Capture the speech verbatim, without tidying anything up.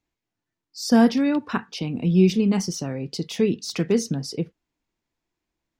Surgery or patching are usually necessary to treat strabismus if